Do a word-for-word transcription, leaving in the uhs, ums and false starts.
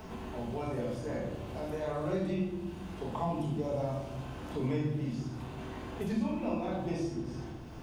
of what they have said, and they are ready to come together to make peace. It is only on that basis